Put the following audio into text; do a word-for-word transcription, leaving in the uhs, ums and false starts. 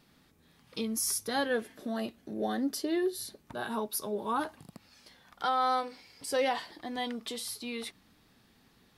instead of zero point one twos. That helps a lot. Um, so yeah, and then just use